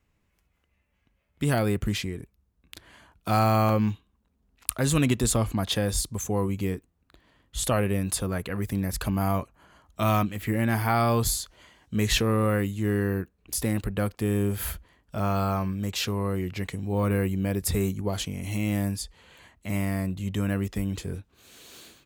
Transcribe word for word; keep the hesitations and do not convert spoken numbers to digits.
be highly appreciated. Um, I just want to get this off my chest before we get started into like everything that's come out. Um, if you're in a house, make sure you're staying productive. Um, make sure you're drinking water, you meditate, you washing your hands, and you're doing everything to